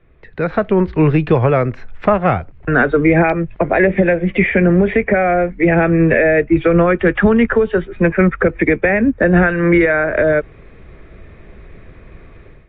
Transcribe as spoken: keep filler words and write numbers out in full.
Das hat uns Ulrike Holland verraten. Also wir haben auf alle Fälle richtig schöne Musiker. Wir haben äh, die Sonoite Tonicus, das ist eine fünfköpfige Band. Dann haben wir... Äh